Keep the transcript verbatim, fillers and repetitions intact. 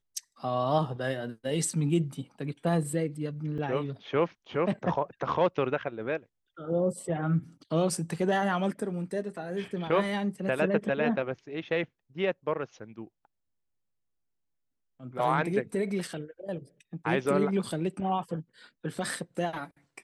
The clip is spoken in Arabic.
اه، ده ده اسم جدي. انت جبتها ازاي دي يا ابن شفت اللعيبه؟ شفت شفت تخ... تخاطر ده، خلي بالك. خلاص يا عم، خلاص انت كده يعني عملت ريمونتادا، تعادلت معايا شفت، يعني ثلاثة تلاتة ثلاثة تلاتة، كده. بس ايه شايف ديت بره الصندوق. انت لو انت عندك، جبت رجلي، خلي بالك، انت عايز جبت اقول لك، رجلي وخليتني اقع في في الفخ بتاعك.